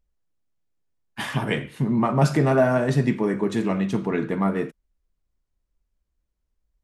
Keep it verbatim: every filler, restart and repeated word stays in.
A ver, ma- más que nada ese tipo de coches lo han hecho por el tema de